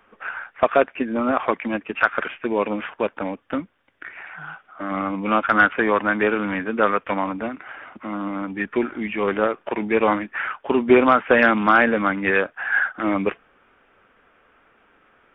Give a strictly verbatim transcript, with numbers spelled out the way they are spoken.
faqatgina hokimiyatga chaqirishdi, bordim, suhbatdan o'tdim. Bunaqa narsa yordam berilmaydi davlat tomonidan. Bepul uy-joylar qurib berolmaydi. Qurib bermasa ham mayli, menga bir